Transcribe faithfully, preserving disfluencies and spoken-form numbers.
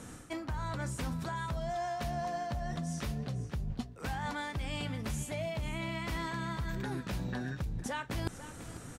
And buy myself flowers, write my name in the sand, talk to